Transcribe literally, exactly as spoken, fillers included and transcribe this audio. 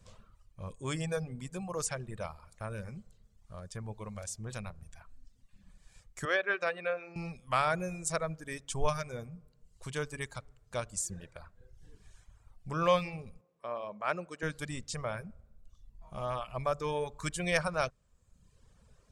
어, 의인은 믿음으로 살리라 라는 어, 제목으로 말씀을 전합니다. 교회를 다니는 많은 사람들이 좋아하는 구절들이 각각 있습니다. 물론 어, 많은 구절들이 있지만 어, 아마도 그 중에 하나